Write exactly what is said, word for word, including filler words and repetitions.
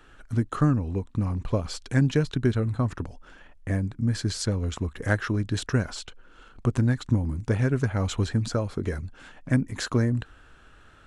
The Colonel looked nonplussed and just a bit uncomfortable, and Missus Sellers looked actually distressed. But the next moment the head of the house was himself again, and exclaimed,